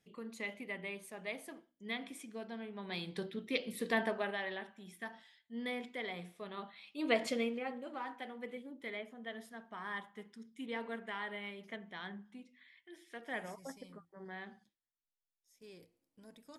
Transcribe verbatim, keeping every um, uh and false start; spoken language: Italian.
I concerti da adesso adesso neanche si godono il momento, tutti soltanto a guardare l'artista nel telefono. Invece negli anni 'novanta non vedevi un telefono da nessuna parte, tutti lì a guardare i cantanti. È la stessa Sì, sì, roba sì. secondo me. Sì, non ricordo